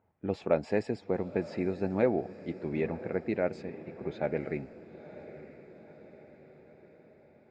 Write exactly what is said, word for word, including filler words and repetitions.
Los franceses fueron vencidos de nuevo y tuvieron que retirarse y cruzar el Rin.